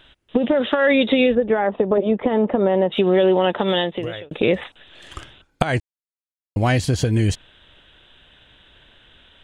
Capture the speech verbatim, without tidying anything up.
We prefer you to use the drive-thru, but you can come in if you really want to come in and see right. the showcase. All right. Why is this a news?